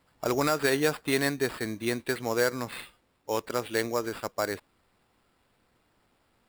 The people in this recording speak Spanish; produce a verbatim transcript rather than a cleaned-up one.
Algunas de ellas tienen descendientes modernos, otras lenguas desaparecidas.